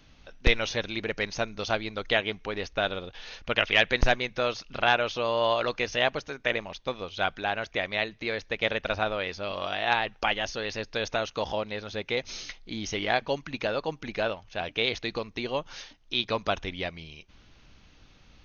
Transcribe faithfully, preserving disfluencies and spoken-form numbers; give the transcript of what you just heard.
de no ser libre pensando, sabiendo que alguien puede estar... Porque al final pensamientos raros o lo que sea, pues tenemos todos. O sea, plan, hostia, mira el tío este que retrasado es, o ah, el payaso es esto, está los cojones, no sé qué. Y sería complicado, complicado. O sea, que estoy contigo y compartiría mi...